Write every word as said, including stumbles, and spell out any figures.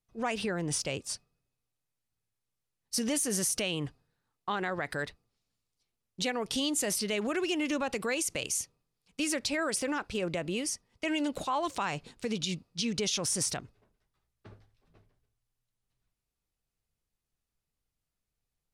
right here in the States. So this is a stain on our record. General Keane says today, what are we going to do about the gray space? These are terrorists. They're not P O Ws. They don't even qualify for the ju- judicial system.